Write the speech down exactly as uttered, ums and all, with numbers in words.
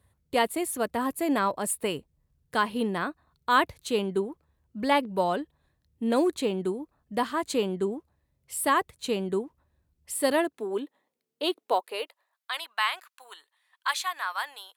त्याचे स्वतःचे नाव असते, काहींना आठ चेंडू, ब्लॅकबॉल, नऊ चेंडू, दहा चेंडू, सात चेंडू, सरळ पूल, एक पॉकेट आणि बँक पूल अशा नावांनी